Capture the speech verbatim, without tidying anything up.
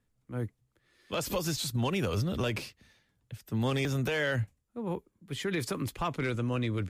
Like, well, I suppose it's just money, though, isn't it? Like, if the money isn't there... Oh, but surely if something's popular, the money would